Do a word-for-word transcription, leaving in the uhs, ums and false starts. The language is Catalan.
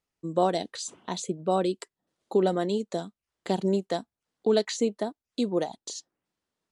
bòrax, àcid bòric, colamanita, kernita, ulexita i borats.